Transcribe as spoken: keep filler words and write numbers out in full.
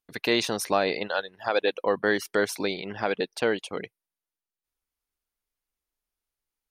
Vacations lie in uninhabited or very sparsely inhabited territory.